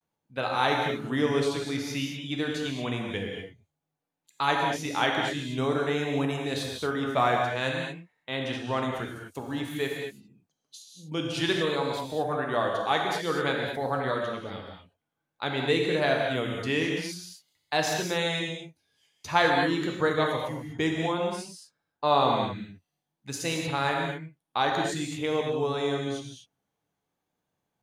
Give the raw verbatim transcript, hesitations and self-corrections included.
that I could realistically see either team winning big. I can see I could see Notre Dame winning this thirty-five ten and just running for three fifty, legitimately almost four hundred yards. I can see Notre Dame having four hundred yards on the ground. I mean, they could have, you know, Diggs, Estime, Tyree could break off a few big ones. Um, the same time, I could see Caleb Williams